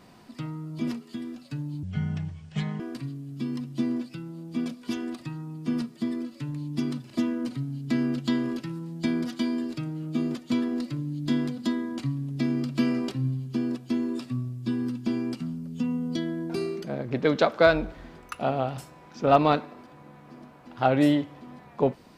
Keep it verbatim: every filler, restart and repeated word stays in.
Kita ucapkan uh, selamat Hari Kopi